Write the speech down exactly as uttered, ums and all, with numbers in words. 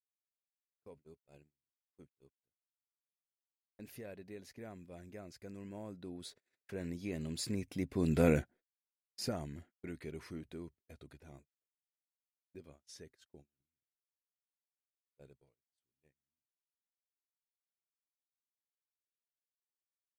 Kavla upp armen, skjuta upp det. En fjärdedels gram var en ganska normal dos för en genomsnittlig pundare. Sam brukade skjuta upp ett och ett halvt. Det var sex gånger. Det hade varit så länge.